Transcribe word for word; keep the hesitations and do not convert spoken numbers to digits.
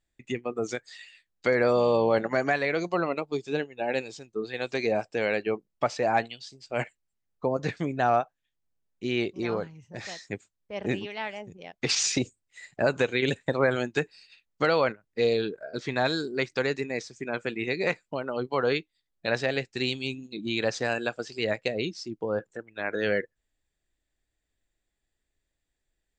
tiempo entonces. Pero bueno, me, me alegro que por lo menos pudiste terminar en ese entonces y no te quedaste, ¿verdad? Yo pasé años sin saber cómo terminaba y, y No, bueno, eso está terrible ahora sí. sí, era terrible realmente. Pero bueno, el- al final la historia tiene ese final feliz de que, bueno, hoy por hoy, gracias al streaming y gracias a las facilidades que hay, sí podés terminar de ver